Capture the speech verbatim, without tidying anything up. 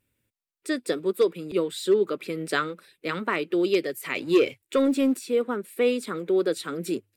这整部作品有十五个篇章，两百多页的彩页，中间切换非常多的场景，